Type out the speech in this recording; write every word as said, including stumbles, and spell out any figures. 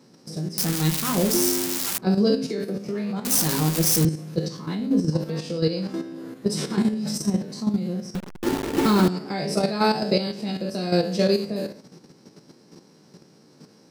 from my house. I've lived here for three months now, and this is the time. This is officially the time you decided to tell me this. Um, all right, so I got a Bandcamp. It's a Joey Cook